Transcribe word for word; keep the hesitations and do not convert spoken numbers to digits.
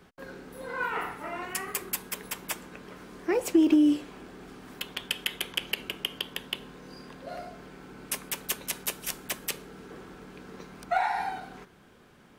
Hi, sweetie.